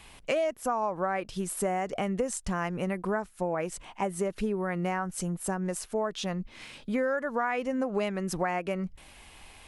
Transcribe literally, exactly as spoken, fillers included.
"It's all right," he said, and this time in a gruff voice, as if he were announcing some misfortune. "You're to ride in the women's wagon."